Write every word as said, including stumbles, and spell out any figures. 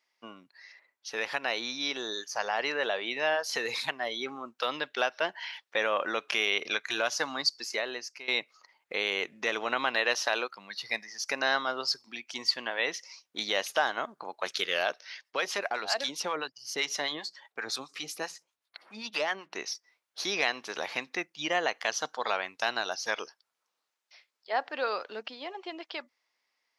Mm, se dejan ahí el salario de la vida, se dejan ahí un montón de plata, pero lo que lo que lo hace muy especial es que, eh, de alguna manera es algo que mucha gente dice: "Es que nada más vas a cumplir quince una vez y ya está", ¿no? Como cualquier edad. Puede ser a los Claro. quince o a los dieciséis años, pero son fiestas gigantes, gigantes. La gente tira la casa por la ventana al hacerla. Ya, pero lo que yo no entiendo es que